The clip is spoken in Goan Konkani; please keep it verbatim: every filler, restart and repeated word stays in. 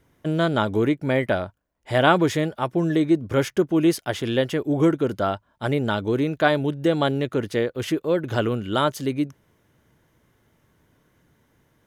जेन्ना नागोरीक मेळटा, हेरांभशेन आपूण लेगीत भ्रश्ट पुलीस आशिल्ल्याचें उघड करता आनी नागोरीन कांय मुद्दे मान्य करचे अशी अट घालून लांच लेगीत